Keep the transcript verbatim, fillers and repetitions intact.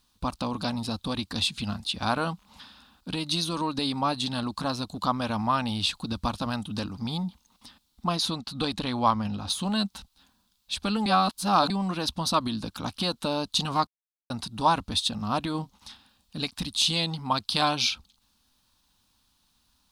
partea organizatorică și financiară. Regizorul de imagine lucrează cu cameramanii și cu departamentul de lumini. Mai sunt doi trei oameni la sunet. Și pe lângă asta e un responsabil de clachetă, cineva sunt doar pe scenariu, electricieni, machiaj.